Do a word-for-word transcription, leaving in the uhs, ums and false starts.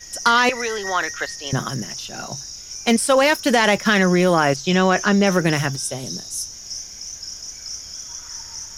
I really wanted Christina on that show. And so after that, I kind of realized, you know what? I'm never going to have a say in this.